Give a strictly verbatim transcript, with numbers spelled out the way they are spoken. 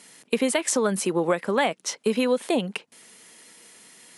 If His Excellency will recollect, if he will think,